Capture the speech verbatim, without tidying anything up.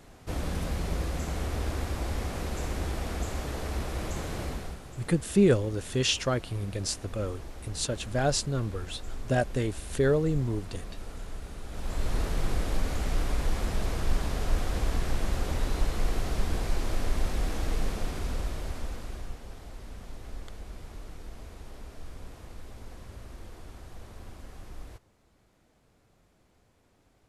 We could feel the fish striking against the boat in such vast numbers that they fairly moved it.